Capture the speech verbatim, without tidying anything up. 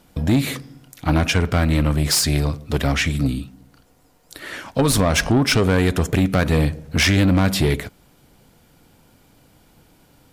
dých a načerpanie nových síl do ďalších dní. Obzvlášť kľúčové je to v prípade žien matiek.